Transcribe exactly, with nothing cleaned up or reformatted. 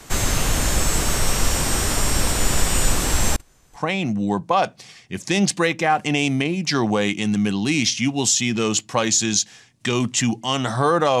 Ukraine war. But if things break out in a major way in the Middle East, you will see those prices go to unheard of